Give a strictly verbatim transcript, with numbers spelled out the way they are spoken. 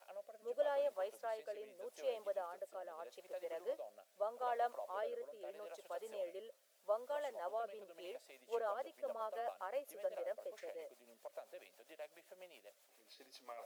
முகலாய வைஸ்ராய்களின் நூற்றி ஐம்பது ஆண்டு கால ஆட்சிக்கு பிறகு வங்காளம் ஆயிரத்தி எழுநூற்றி பதினேழில் வங்காள நவாபின் கீழ் ஒரு ஆதிக்கமாக அரை சுதந்திரம் பெற்றது.